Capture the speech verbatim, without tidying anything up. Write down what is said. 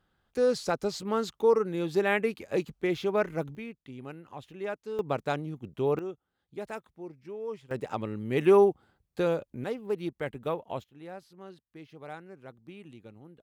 تہٕ ستھَس منٛز کوٚر نیوزی لینڈٕکۍ أکۍ پیشہٕ ور رگبی ٹیمن آسٹریلیا تہٕ برطانیہُک دورٕ، یتھ اکھ پُرجوش ردعمل میٛلیوو تہٕ نوِ ؤریہِ پٮ۪ٹھٕ گوٚو آسٹریلیاہَس منٛز پیشہٕ ورانہٕ رگبی لیگن ہُنٛد